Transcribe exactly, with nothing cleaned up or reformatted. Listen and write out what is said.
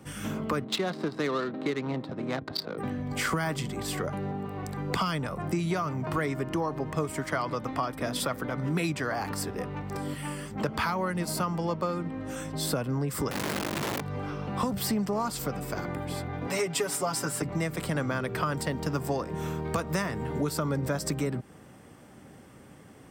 But just as they were getting into the episode, tragedy struck. Pino, the young, brave, adorable poster child of the podcast, suffered a major accident. The power in his humble abode suddenly flickered. Hope seemed lost for the Fappers. They had just lost a significant amount of content to the void. But then, with some investigative